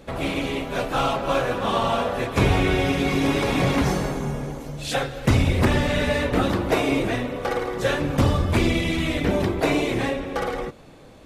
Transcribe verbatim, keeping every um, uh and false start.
कथा परमार्थ की शक्ति है, भक्ति है, जन्मों की मुक्ति है।